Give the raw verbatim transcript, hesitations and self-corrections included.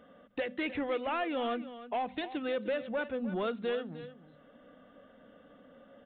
that they could rely on offensively. Their best weapon was their